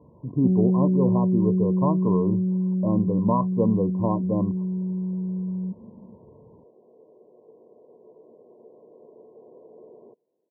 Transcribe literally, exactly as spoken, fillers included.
people aren't real happy with their conquerors, and they mock them, they taunt them.